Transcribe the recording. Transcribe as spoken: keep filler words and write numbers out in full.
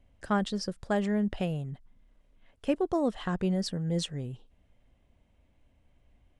conscious of pleasure and pain, capable of happiness or misery.